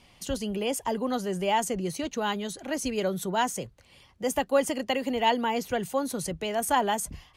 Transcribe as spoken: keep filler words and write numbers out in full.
maestros de inglés, algunos desde hace dieciocho años, recibieron su base. Destacó el secretario general maestro Alfonso Cepeda Salas,